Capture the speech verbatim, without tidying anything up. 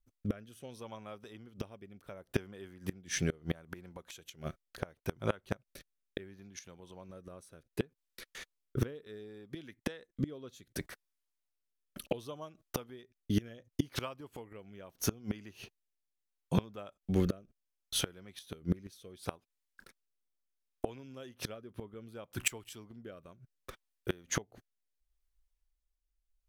bence son zamanlarda Emir daha benim karakterime evrildiğini düşünüyorum. Yani benim bakış açıma karakterime derken evrildiğini düşünüyorum. O zamanlar daha sertti. Ve e, birlikte bir yola çıktık. O zaman tabii yine ilk radyo programı yaptığım Melih. Onu da buradan söylemek istiyorum. Melih Soysal. Onunla ilk radyo programımızı yaptık. Çok çılgın bir adam. Ee, çok